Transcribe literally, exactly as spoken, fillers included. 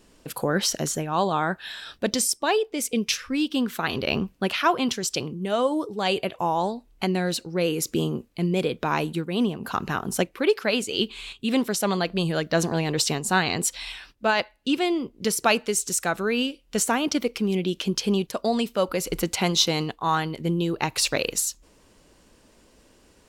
of course, as they all are. But despite this intriguing finding, like how interesting, no light at all, and there's rays being emitted by uranium compounds, like pretty crazy, even for someone like me who like doesn't really understand science. But even despite this discovery, the scientific community continued to only focus its attention on the new X-rays.